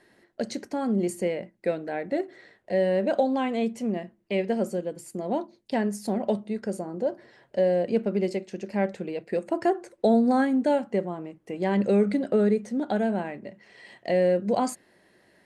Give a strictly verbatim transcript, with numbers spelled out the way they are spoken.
Açıktan liseye gönderdi, eee, ve online eğitimle evde hazırladı sınava. Kendisi sonra ODTÜ'yü kazandı. Eee, yapabilecek çocuk her türlü yapıyor. Fakat online'da devam etti. Yani örgün öğretimi ara verdi. Eee, bu as